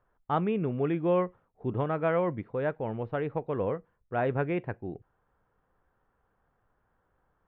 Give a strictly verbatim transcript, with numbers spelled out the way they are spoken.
আমি নুমলীগড় শোধনাগাৰৰ বিষয়া কৰ্মচাৰীসকলৰ প্ৰায়ভাগেই থাকোঁ